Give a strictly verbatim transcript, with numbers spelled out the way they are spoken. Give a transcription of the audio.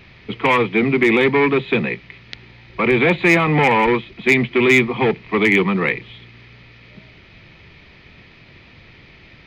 has caused him to be labeled a cynic, but his essay on morals seems to leave hope for the human race.